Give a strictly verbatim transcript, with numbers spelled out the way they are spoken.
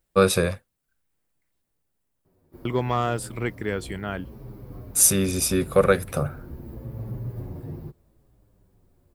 Ese. Algo más recreacional. Sí, sí, sí, correcto.